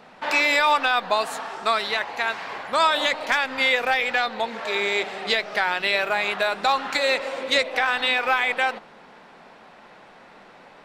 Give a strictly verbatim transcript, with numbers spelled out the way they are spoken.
On a boss, no you can't, no you can't ride a monkey, you can't ride a donkey, you can't ride a